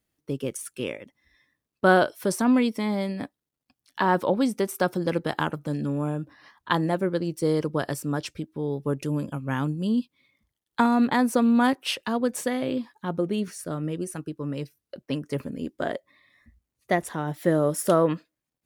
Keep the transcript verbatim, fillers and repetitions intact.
they get scared. But for some reason, I've always did stuff a little bit out of the norm. I never really did what as much people were doing around me. Um, as a much, I would say. I believe so. Maybe some people may f- think differently, but that's how I feel. So